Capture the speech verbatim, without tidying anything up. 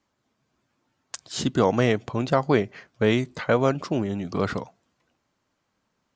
其表妹彭佳慧为台湾著名女歌手。